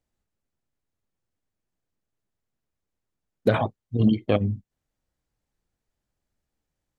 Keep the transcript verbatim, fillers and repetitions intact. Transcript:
ده حقيقي فعلا.